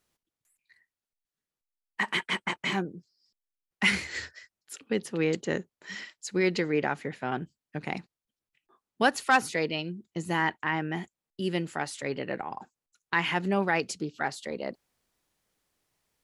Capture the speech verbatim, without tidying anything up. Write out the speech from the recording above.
it's, it's weird to it's weird to read off your phone. Okay. What's frustrating is that I'm even frustrated at all. I have no right to be frustrated.